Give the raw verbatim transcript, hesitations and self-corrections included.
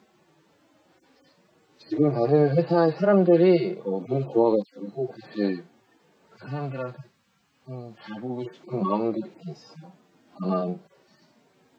지금 다니는 회사의 사람들이 어, 너무 좋아가지고 사실 그 사람들한테 음, 잘 보고 싶은 마음도 있어요. 다만